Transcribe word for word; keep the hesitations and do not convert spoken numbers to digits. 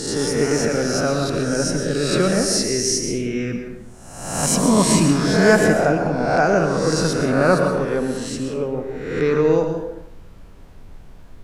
eh, se realizaron las primeras intervenciones. Eh, así como cirugía fetal como tal, a lo mejor esas primeras no podríamos decirlo, pero